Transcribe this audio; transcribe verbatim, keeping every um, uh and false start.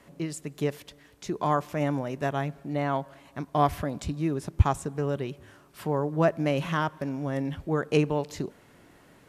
is the gift to our family that I now am offering to you as a possibility for what may happen when we're able to